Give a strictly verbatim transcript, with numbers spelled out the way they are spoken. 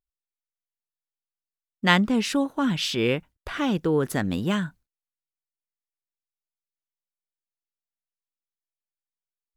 男的说话时态度怎么样？